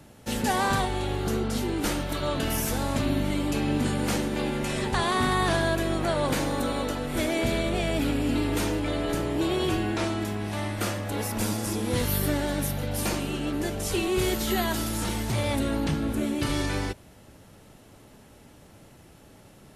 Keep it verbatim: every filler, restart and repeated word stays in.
Teardrops